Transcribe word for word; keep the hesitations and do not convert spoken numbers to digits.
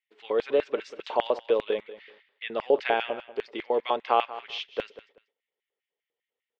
floors it is, but it's the tallest building in the whole town. There's the orb on top, which does